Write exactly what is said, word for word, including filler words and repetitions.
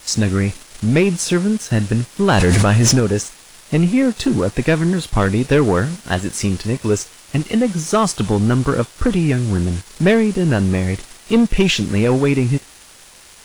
snuggery. Maidservants had been flattered by his notice, and here too at the governor's party there were, as it seemed to Nicholas, an inexhaustible number of pretty young women, married and unmarried, impatiently awaiting his